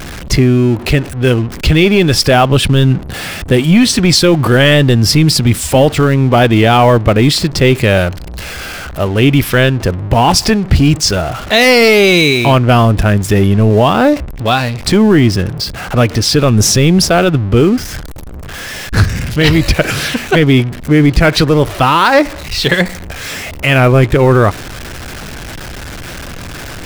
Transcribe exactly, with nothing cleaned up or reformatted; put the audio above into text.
to can, the Canadian establishment that used to be so grand and seems to be faltering by the hour. But I used to take a a lady friend to Boston Pizza. Hey! On Valentine's Day. You know why? Why? Two reasons. I'd like to sit on the same side of the booth. maybe, t- maybe, maybe touch a little thigh. Sure. And I'd like to order a